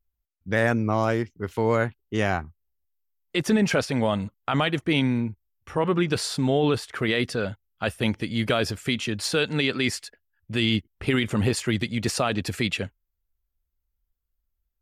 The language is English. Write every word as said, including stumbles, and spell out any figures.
then, now, before? Yeah. It's an interesting one. I might have been probably the smallest creator, I think, that you guys have featured, certainly at least the period from history that you decided to feature.